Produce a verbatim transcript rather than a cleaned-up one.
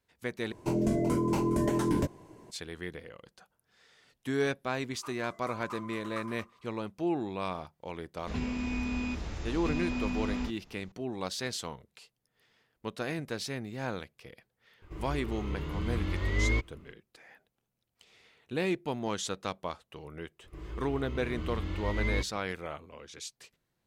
Veteli videoita. Työpäivistä jää parhaiten mieleen ne, jolloin pullaa oli tarjolla. Ja juuri nyt on vuoden kiihkein pullasesonki. Mutta entä sen jälkeen? Vaivummeko merkityksettömyyteen? Leipomoissa tapahtuu nyt. Runebergin torttua menee sairaaloisesti.